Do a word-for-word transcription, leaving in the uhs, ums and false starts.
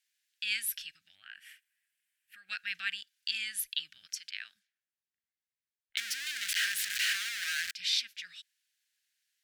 is capable of, for what my body is able to do. And doing this has the power to shift your whole